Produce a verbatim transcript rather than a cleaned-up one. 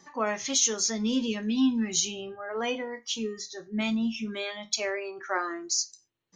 Pakwa officials in Idi Amin regime were later accused of many humanitarian crimes.